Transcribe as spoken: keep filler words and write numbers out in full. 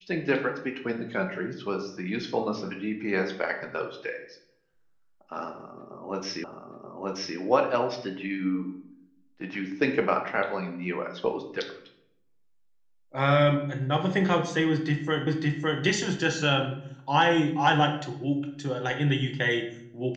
interesting difference between the countries was the usefulness of a G P S back in those days. Uh, let's see. Uh, let's see. What else did you did you think about traveling in the U S? What was different? Um, another thing I would say was different. Was different. This was just um, I I like to walk to like in the U K, walk